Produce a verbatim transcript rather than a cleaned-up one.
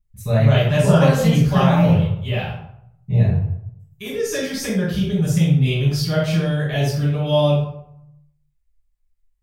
It's like right. That's not a key plot point. Yeah. Yeah. It is interesting they're keeping the same naming structure as Grindelwald.